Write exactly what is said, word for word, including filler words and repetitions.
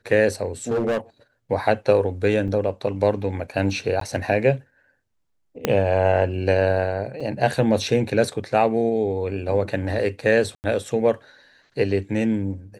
كاس أو السوبر. وحتى أوروبيا دوري أبطال برضه ما كانش أحسن حاجة. آه، ال- يعني آخر ماتشين كلاسيكو اتلعبوا اللي هو كان نهائي الكاس ونهائي السوبر. الاتنين